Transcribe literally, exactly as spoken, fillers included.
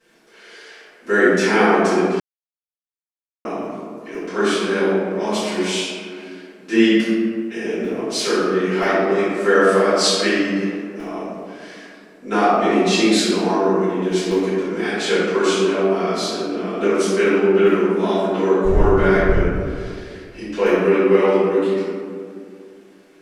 very talented um, you know, personnel rosters, deep, and um, certainly height, length, verified speed. Um, not many chinks in armor when you just look at the matchup personnel-wise. And uh, I know it's been a little bit of a revolving door quarterback, but he played really well in rookie